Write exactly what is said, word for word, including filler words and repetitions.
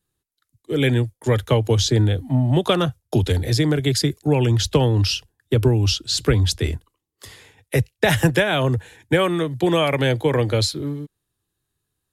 Leningrad Cowboys sinne mukana, kuten esimerkiksi Rolling Stones ja Bruce Springsteen. Että tämä on, ne on puna-armeijan koron kanssa